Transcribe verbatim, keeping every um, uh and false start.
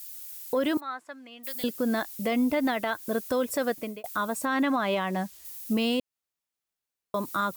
ഒരു മാസം നീണ്ടുനിൽക്കുന്ന ദണ്ഡനട നൃത്തോത്സവത്തിന്റെ അവസാനമായാണ് മേരു ഉത്സവം ആഘോഷിക്കുന്നത്.